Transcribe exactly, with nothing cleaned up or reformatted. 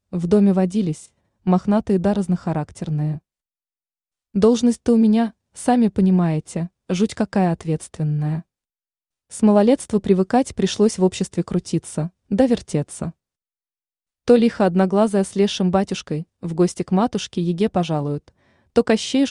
В доме водились мохнатые да разнохарактерные. Должность-то у меня, сами понимаете, жуть какая ответственная. С малолетства привыкать пришлось в обществе крутиться, да вертеться. То лихо одноглазая с лешим батюшкой в гости к матушке Еге пожалуют, то Кощей